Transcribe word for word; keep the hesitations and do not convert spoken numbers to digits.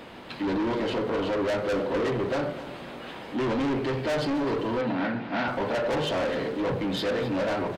Y yo digo que soy profesor de arte del colegio y tal. Le digo, mire, usted está haciendo de todo mal. Ah, otra cosa, eh, los pinceles no eran los